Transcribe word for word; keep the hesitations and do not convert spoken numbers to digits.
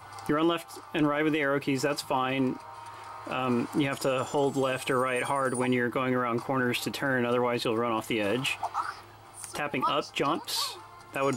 You're on left and right with the arrow keys, that's fine. Um, you have to hold left or right hard when you're going around corners to turn, otherwise you'll run off the edge. Tapping up jumps, that would